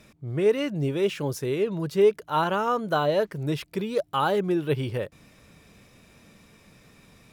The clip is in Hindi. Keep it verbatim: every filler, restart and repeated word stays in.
मेरे निवेशों से मुझे एक आरामदायक निष्क्रिय आय मिल रही है।